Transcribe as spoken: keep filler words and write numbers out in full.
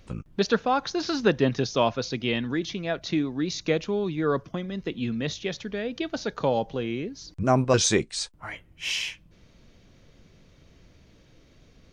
Mister Fox, this is the dentist's office again, reaching out to reschedule your appointment that you missed yesterday. Give us a call, please. Number six. All right, shh.